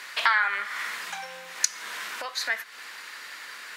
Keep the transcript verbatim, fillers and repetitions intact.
Um, whoops, my...